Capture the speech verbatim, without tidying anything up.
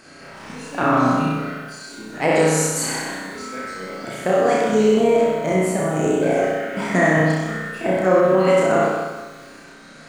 Um, I just I felt like eating it, and so I ate it. And I probably won't get to